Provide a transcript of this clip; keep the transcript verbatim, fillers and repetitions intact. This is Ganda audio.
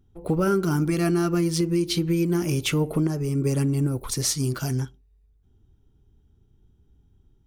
kubanga mbeera n'abayizi b'ekibiina ekyokuna be mbeera nnina okusisinkana.